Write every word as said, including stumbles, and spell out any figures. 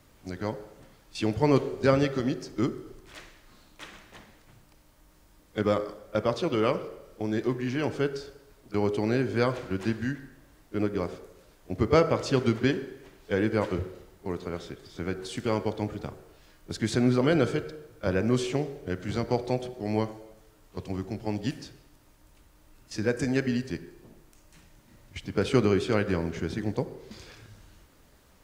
D'accord? Si on prend notre dernier commit, E, eh ben, à partir de là, on est obligé en fait de retourner vers le début de notre graphe. On ne peut pas partir de B et aller vers E pour le traverser. Ça va être super important plus tard. Parce que ça nous emmène en fait à la notion la plus importante pour moi quand on veut comprendre Git, c'est l'atteignabilité. Je n'étais pas sûr de réussir à le dire, donc je suis assez content.